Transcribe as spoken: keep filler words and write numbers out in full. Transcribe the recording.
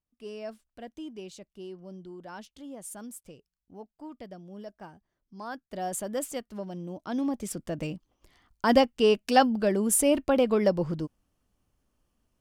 KF ಪ್ರತಿ ದೇಶಕ್ಕೆ ಒಂದು ರಾಷ್ಟ್ರೀಯ ಸಂಸ್ಥೆ ಒಕ್ಕೂಟದ ಮೂಲಕ ಮಾತ್ರ ಸದಸ್ಯತ್ವವನ್ನು ಅನುಮತಿಸುತ್ತದೆ, ಅದಕ್ಕೆ ಕ್ಲಬ್‌ಗಳು ಸೇರ್ಪಡೆಗೊಳ್ಳಬಹುದು.